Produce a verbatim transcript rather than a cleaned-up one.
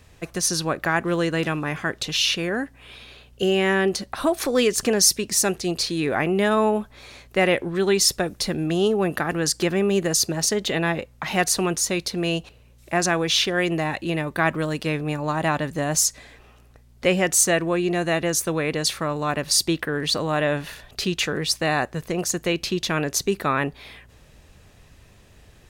like this is what God really laid on my heart to share. And hopefully it's going to speak something to you. I know that it really spoke to me when God was giving me this message. And I, I had someone say to me as I was sharing that, you know, God really gave me a lot out of this. They had said, well, you know, that is the way it is for a lot of speakers, a lot of teachers, that the things that they teach on and speak on